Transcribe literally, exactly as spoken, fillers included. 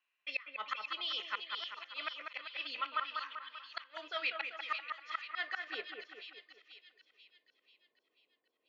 อยากมาพักที่นี่ค่ะนี่มันมันไม่ดีมากๆรูมเซอร์วิสเงินก็ผิด